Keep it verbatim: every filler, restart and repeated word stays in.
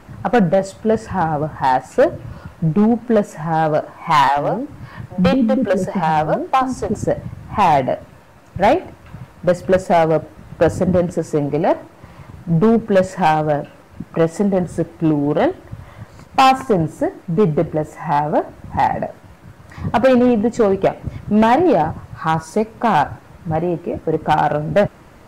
അപ്പോൾ does plus have has, do plus have have, did plus have past tense had. Right? Does plus have present tense singular, do plus have present tense plural, past tense did plus have had. അപ്പോൾ ഇനി ഇത് ചോദിക്കാം, Maria has A car, മരിയയ്ക്ക് ഒരു car ഉണ്ട്.